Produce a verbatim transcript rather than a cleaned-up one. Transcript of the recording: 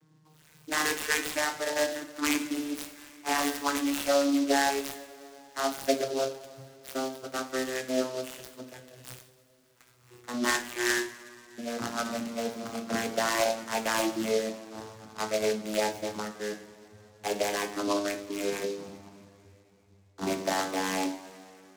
Now to first up another three piece, I just wanted to show you guys how to take a look. So without further ado, let's just look at this. I'm not sure, you know, how many days before I die, I die here. I'll get in the exit marker. And then I come over here. Make that guy.